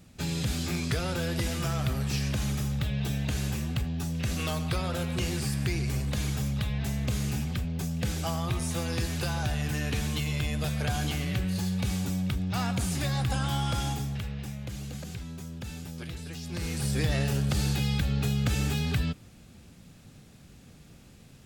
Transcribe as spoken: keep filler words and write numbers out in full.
В городе ночь, но город не спит. Он свои тайны ревниво хранит от света. Призрачный свет